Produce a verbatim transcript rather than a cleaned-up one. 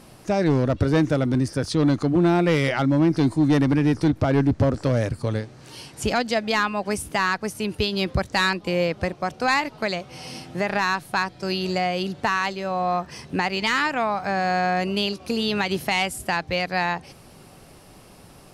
Rappresenta l'amministrazione comunale al momento in cui viene benedetto il palio di Porto Ercole. Sì, oggi abbiamo questo impegno importante per Porto Ercole, verrà fatto il, il palio marinaro eh, nel clima di festa per